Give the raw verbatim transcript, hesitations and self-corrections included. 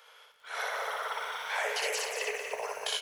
Haltet den Mund.